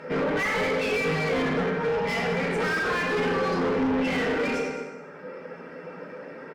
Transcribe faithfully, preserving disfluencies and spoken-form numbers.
Every time I do, every